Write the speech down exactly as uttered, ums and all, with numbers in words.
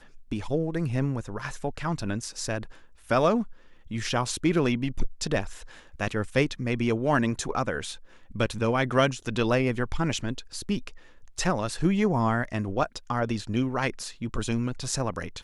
beholding him with wrathful countenance, said, Fellow, you shall speedily be put to death, that your fate may be a warning to others. But though I grudge the delay of your punishment, speak, tell us who you are, and what are these new rites you presume to celebrate.